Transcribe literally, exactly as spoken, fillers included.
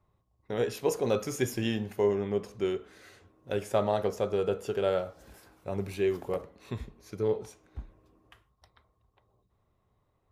Ouais, je pense qu'on a tous essayé une fois ou une autre de, avec sa main comme ça, de- d'attirer la- un objet ou quoi. C'est drôle.